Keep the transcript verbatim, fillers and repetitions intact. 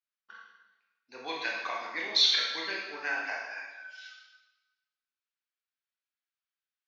Debuten com a vils que acullen una etapa.